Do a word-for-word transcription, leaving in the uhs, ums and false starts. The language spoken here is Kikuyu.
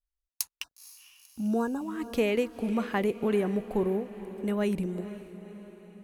Mwana wa kerĩ kuma harĩ ũrĩa mũkũrũ nĩ Wairimũ.